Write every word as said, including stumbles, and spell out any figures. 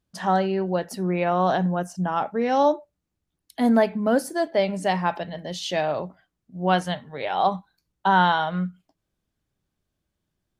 tell you what's real and what's not real. And, like, most of the things that happened in this show wasn't real. Um